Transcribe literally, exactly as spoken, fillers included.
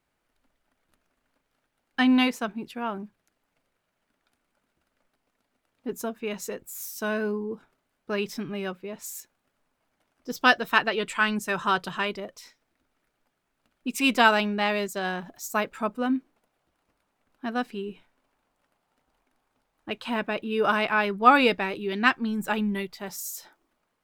I know something's wrong. It's obvious. It's so blatantly obvious. Despite the fact that you're trying so hard to hide it. You see, darling, there is a, a slight problem. I love you. I care about you. I, I worry about you, and that means I notice.